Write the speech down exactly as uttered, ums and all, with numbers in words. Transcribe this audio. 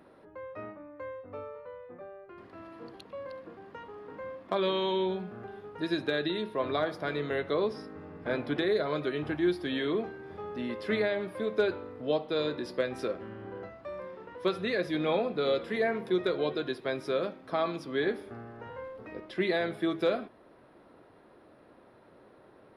Hello, this is Daddy from Life's Tiny Miracles, and today I want to introduce to you the three M filtered water dispenser. Firstly, as you know, the three M filtered water dispenser comes with a three M filter,